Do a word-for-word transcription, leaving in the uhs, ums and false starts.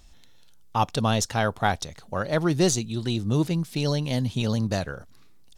Optimize Chiropractic, where every visit you leave moving, feeling, and healing better.